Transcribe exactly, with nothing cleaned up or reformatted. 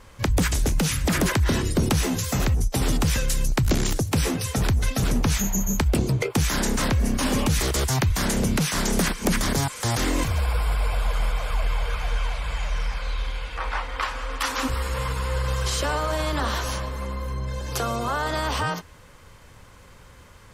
Showing off, don't wanna have